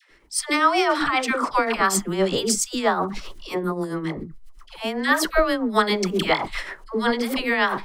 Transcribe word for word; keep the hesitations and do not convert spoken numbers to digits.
So now we have hydrochloric acid, we have H C l in the lumen. Okay, and that's where we wanted to get. We wanted to figure out